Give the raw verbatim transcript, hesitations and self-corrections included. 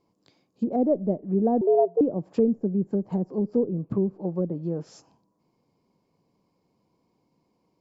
He added that reliability of train services has also improved over the years.